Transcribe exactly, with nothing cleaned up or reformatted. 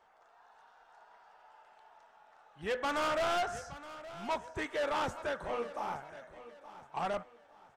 ये बनारस मुक्ति के रास्ते खोलता है और अब